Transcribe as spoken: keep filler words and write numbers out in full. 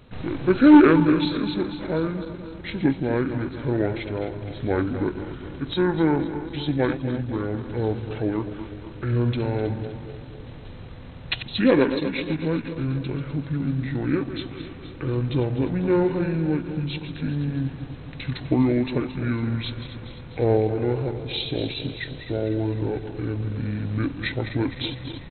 Okay, and there's, there's a time she looked light and it's kind of washed out and it's lighting, but it's sort of a, just a light golden brown um, color. And, um, so yeah, that's what she looked like, and I hope you enjoy it. And, um, let me know how you like these cooking tutorial type videos. Um, I know I have the sausage rolling up and the mint chocolate